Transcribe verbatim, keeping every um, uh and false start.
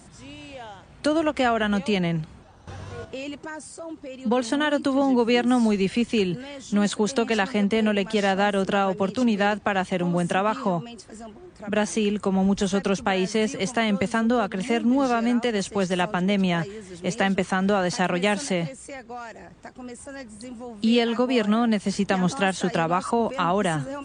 todo lo que ahora no tienen. Bolsonaro tuvo un gobierno muy difícil. No es justo que la gente no le quiera dar otra oportunidad para hacer un buen trabajo. Brasil, como muchos otros países, está empezando a crecer nuevamente después de la pandemia. Está empezando a desarrollarse. Y el gobierno necesita mostrar su trabajo ahora.